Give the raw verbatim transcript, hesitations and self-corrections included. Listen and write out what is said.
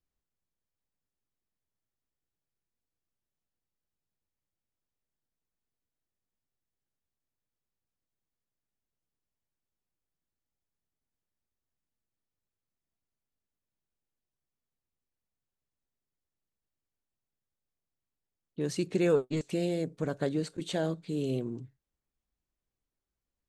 Yo sí creo, y es que por acá yo he escuchado que,